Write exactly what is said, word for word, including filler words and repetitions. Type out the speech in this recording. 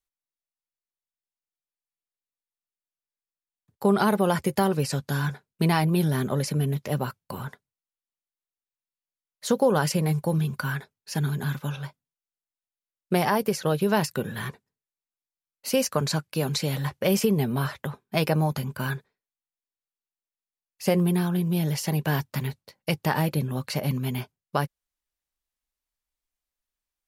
Kun Arvo lähti talvisotaan, minä en millään olisi mennyt evakkoon. Sukulaisiin en kumminkaan, sanoin Arvolle. Me äitis luo Jyväskylään. Siskon sakki on siellä, ei sinne mahdu, eikä muutenkaan. Sen minä olin mielessäni päättänyt, että äidin luokse en mene, vaikka